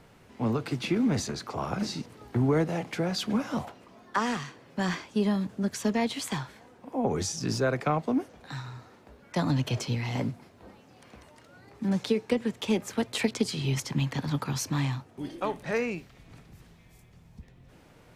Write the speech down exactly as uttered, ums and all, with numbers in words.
Well, look at you, Missus Claus. You wear that dress well. Ah, well, you don't look so bad yourself. Oh, is, is that a compliment? Oh, don't let it get to your head. Look, you're good with kids. What trick did you use to make that little girl smile? Oh, hey.